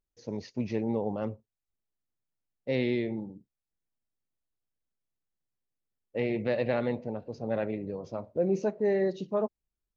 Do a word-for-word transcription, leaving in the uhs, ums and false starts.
adesso mi sfugge il nome. E, è, ve- è veramente una cosa meravigliosa. Beh, mi sa che ci farò